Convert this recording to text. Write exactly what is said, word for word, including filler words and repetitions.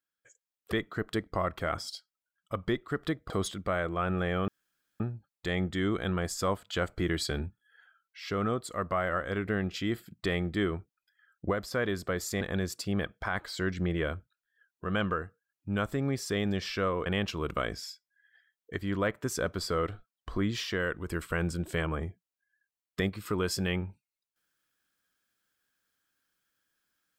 Bit Cryptic Podcast. A Bit Cryptic hosted by Alain Leon, Dang Du, and myself, Jeff Peterson. Show notes are by our editor-in-chief, Dang Du. Website is by Sam and his team at Pack Surge Media. Remember, nothing we say in this show is financial advice. If you like this episode, please share it with your friends and family. Thank you for listening.